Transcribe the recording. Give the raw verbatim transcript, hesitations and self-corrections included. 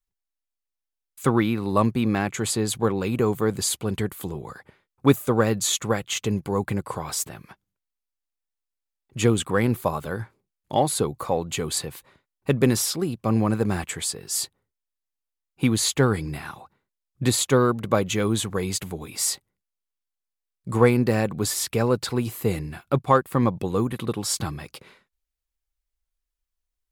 Three lumpy mattresses were laid over the splintered floor, with threads stretched and broken across them. Joe's grandfather, also called Joseph, had been asleep on one of the mattresses. He was stirring now, disturbed by Joe's raised voice. Granddad was skeletally thin, apart from a bloated little stomach,